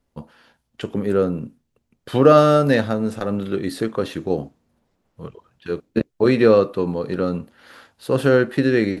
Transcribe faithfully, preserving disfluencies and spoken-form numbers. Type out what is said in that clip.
조금 이런 불안해하는 사람들도 있을 것이고, 어, 이제 오히려 또 뭐 이런 소셜 피드백이